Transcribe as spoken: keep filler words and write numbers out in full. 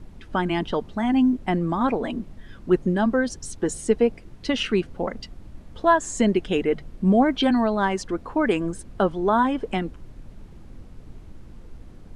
financial planning and modeling with numbers specific to Shreveport, plus syndicated more generalized recordings of live and